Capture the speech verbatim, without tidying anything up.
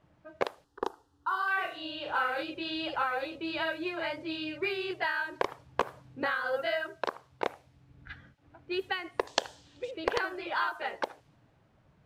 R E R E B R E B O U N D, rebound. Malibu. Defense. Become the offense.